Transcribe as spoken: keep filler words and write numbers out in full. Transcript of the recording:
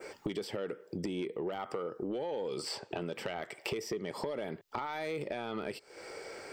We just heard the rapper Woz and the track Que Se Mejoren. I am a